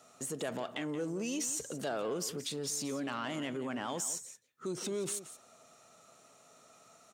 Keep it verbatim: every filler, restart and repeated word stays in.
is the devil, and release those, which is you and I and everyone else, who through